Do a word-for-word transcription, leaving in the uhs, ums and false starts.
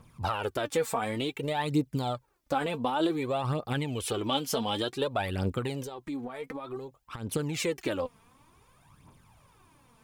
भारताचे फाळणेक न्याय दितना ताणें बालविवाह आनी मुसलमान समाजांतल्या बायलांकडेन जावपी वायट वागणूक हांचो निशेध केलो.